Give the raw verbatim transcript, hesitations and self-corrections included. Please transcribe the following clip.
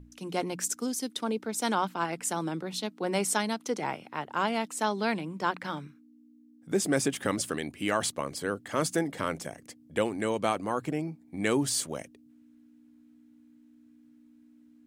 can get an exclusive twenty percent off I X L membership when they sign up today at I X L learning dot com. This message comes from N P R sponsor Constant Contact. Don't know about marketing? No sweat.